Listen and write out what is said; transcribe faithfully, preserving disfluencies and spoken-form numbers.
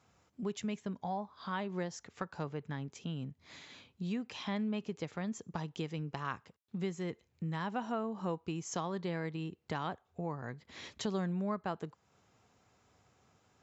which makes them all high risk for COVID nineteen. You can make a difference by giving back. Visit Navajo Hopi Solidarity dot org to learn more about the